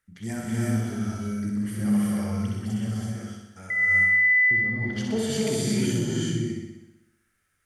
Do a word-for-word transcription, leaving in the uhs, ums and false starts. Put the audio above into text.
bien, bien de, de nous faire faire tout le temps faire. Euh, Vraiment, je pense aussi que c'est